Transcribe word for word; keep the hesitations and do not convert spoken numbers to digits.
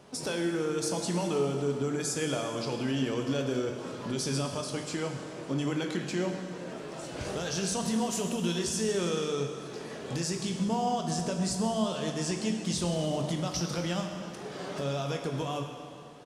Tu as eu le sentiment de, de, de laisser là aujourd'hui, au-delà de, de ces infrastructures, au niveau de la culture? Ben, j'ai le sentiment surtout de laisser euh, des équipements, des établissements et des équipes qui, sont, qui marchent très bien, euh, avec... Bon,